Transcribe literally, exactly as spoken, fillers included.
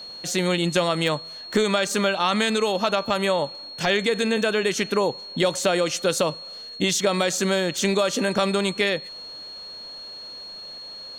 말씀을 인정하며 그 말씀을 아멘으로 화답하며 달게 듣는 자들 될 수 있도록 역사하여 주셔서 이 시간 말씀을 증거하시는 감독님께